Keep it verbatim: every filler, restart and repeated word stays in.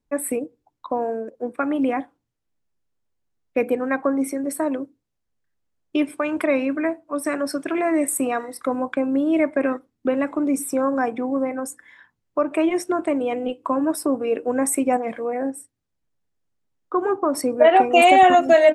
así con un familiar que tiene una condición de salud y fue increíble. O sea, nosotros le decíamos como que mire, pero ven la condición, ayúdenos, porque ellos no tenían ni cómo subir una silla de ruedas. ¿Cómo es posible que Pero en ¿qué este era lo que país... le